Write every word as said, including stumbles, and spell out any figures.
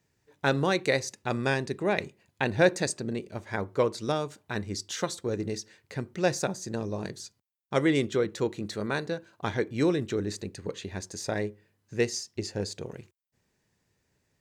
and my guest Amanda Gray, and her testimony of how God's love and his trustworthiness can bless us in our lives. I really enjoyed talking to Amanda. I hope you'll enjoy listening to what she has to say. This is her story.